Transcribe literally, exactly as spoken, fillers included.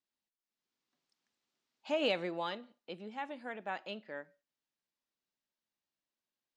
Hey everyone, if you haven't heard about Anchor,